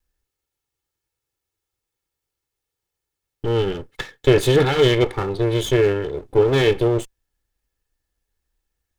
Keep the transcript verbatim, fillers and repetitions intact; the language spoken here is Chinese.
嗯，对，其实还有一个盘子就是国内都